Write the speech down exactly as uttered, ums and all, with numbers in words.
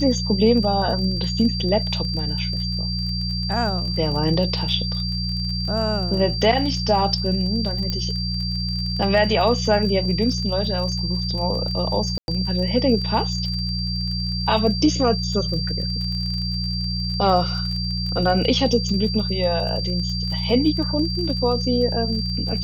Das Problem war ähm, das Dienstlaptop meiner Schwester. Oh. Der war in der Tasche drin. Oh. Wäre der nicht da drin, dann hätte ich, dann wäre die Aussage, die haben die dümmsten Leute ausgesucht zum äh, Ausruhen, hatte, hätte gepasst. Aber diesmal hat es das drin vergessen. Ach. Und dann, ich hatte zum Glück noch ihr Dienst-Handy gefunden, bevor sie, ähm, als